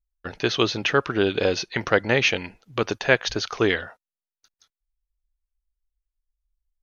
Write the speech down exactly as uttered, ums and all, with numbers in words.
this was interpreted as impregnation, but the text is clear.